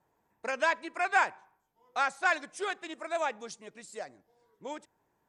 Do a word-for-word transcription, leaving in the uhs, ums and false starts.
Продать, не продать. А Сталин говорит, что это ты не продавать будешь мне, крестьянин? Мы